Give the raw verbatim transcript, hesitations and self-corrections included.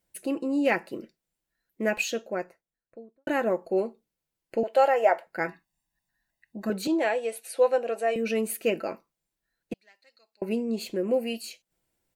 i nijakim. Na przykład półtora roku, półtora jabłka. Godzina jest słowem rodzaju żeńskiego i dlatego powinniśmy mówić